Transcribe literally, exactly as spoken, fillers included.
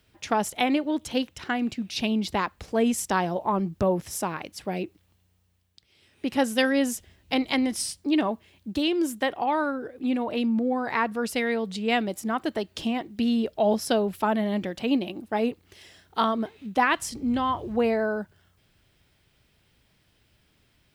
trust, and it will take time to change that play style on both sides, right? Because there is, and, and it's, you know, games that are, you know, a more adversarial G M, it's not that they can't be also fun and entertaining, right? Um, that's not where